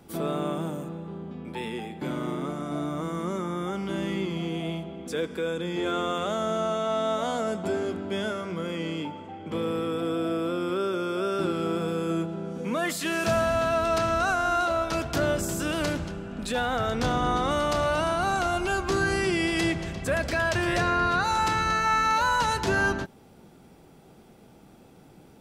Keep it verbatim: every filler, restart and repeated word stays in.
बेगानै चक्कर याद प्यामै ब मशराव तस जानान बुई चक्कर